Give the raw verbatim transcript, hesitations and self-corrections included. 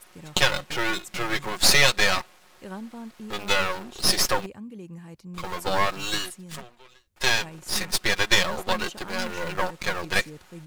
Kan, tror, tror vi kommer få se det under de sista åren? Kommer vara lite, lite sin spelidé och vara lite mer rakare och direkt.